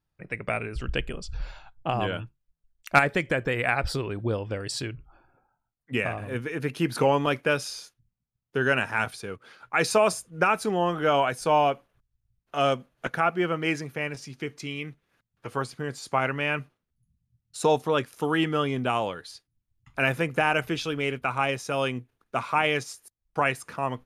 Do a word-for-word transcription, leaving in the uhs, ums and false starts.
anything about it is ridiculous. Um, yeah. I think that they absolutely will very soon. Yeah, um, if if it keeps going like this, they're gonna have to. I saw not too long ago. I saw a a copy of Amazing Fantasy fifteen, the first appearance of Spider-Man, sold for like three million dollars, and I think that officially made it the highest selling, the highest priced comic